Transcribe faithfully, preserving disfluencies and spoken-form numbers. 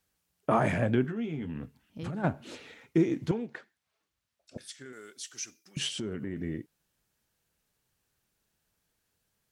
I had a dream. Et voilà. Et donc, ce que, ce que je pousse les, les